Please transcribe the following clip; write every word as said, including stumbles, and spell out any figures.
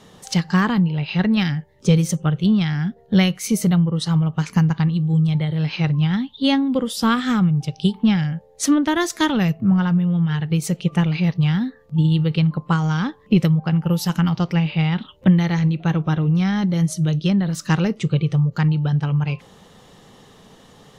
cakaran di lehernya. Jadi sepertinya Lexi sedang berusaha melepaskan tangan ibunya dari lehernya yang berusaha mencekiknya. Sementara Scarlett mengalami memar di sekitar lehernya. Di bagian kepala ditemukan kerusakan otot leher, pendarahan di paru-parunya, dan sebagian darah Scarlett juga ditemukan di bantal mereka.